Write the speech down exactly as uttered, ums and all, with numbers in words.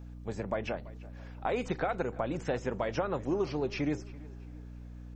в Азербайджане. А эти кадры полиция Азербайджана выложила через